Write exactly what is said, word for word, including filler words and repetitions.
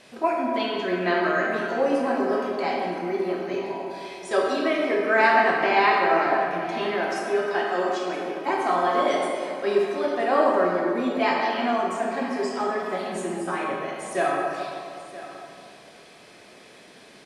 Important thing to remember, you always want to look at that ingredient label. So even if you're grabbing a bag or a container of steel-cut oats, you might think that's all it is. But you flip it over and you read that panel, and sometimes there's other things inside of it. So